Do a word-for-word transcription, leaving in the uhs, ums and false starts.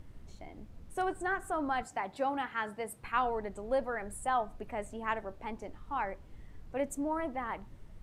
So it's not so much that Jonah has this power to deliver himself because he had a repentant heart, but it's more that